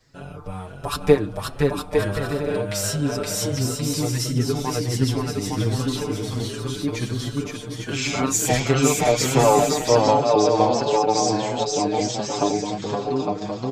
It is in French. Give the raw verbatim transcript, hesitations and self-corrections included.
Par pelle, par pelle, par pelle. Donc si ils ont décidé de prendre la décision, la décision, je pense que je pense pas, c'est juste